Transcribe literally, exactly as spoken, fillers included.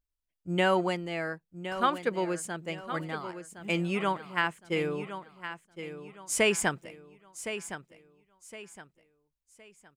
know when they're know comfortable when they're, with something or not, something and you or don't not. have to. And you don't have to say something. Say something. Say something. Say something.